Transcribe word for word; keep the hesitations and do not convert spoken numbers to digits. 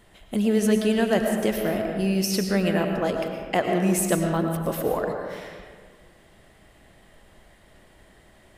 And he was like, you know, that's different. You used to bring it up like at least a month before.